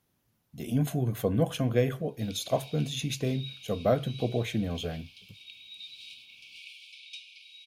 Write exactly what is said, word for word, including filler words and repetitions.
De invoering van nog zo'n regel in het strafpuntensysteem zou buitenproportioneel zijn.